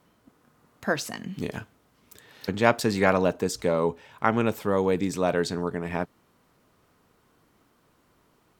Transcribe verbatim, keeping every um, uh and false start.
person. Yeah. But Jap says, you got to let this go. I'm going to throw away these letters and we're going to have